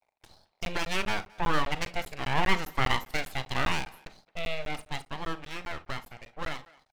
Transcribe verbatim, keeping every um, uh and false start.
Y mañana probablemente si no abres estarás triste otra vez. Eh, después como un miedo, pues se te cura.